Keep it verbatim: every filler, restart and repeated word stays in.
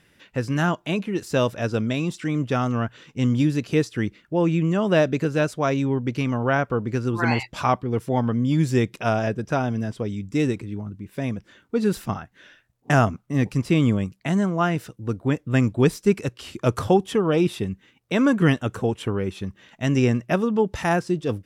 has now anchored itself as a mainstream genre in music history. Well, you know that because that's why you were became a rapper, because it was right. the most popular form of music uh, at the time, and that's why you did it, because you wanted to be famous, which is fine. Um, continuing, and in life, lingu- linguistic acc- acculturation, immigrant acculturation, and the inevitable passage of